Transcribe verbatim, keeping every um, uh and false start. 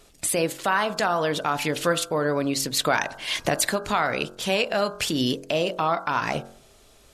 Save five dollars off your first order when you subscribe. That's Kopari, K O P A R I.